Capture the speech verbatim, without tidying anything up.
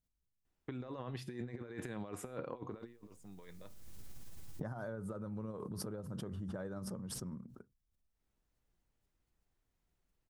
Full alamam işte, ne kadar yeteneğin varsa o kadar iyi olursun bu oyunda. Ya evet, zaten bunu bu soruyu aslında çok hikayeden sormuştum.